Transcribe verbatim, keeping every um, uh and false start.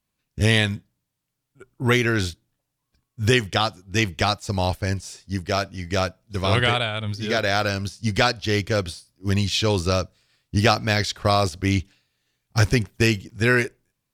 And Raiders, they've got they've got some offense. You've got you got Devontae. You got Adams. You yeah. got Adams. You got Jacobs when he shows up. You got Max Crosby. I think they they're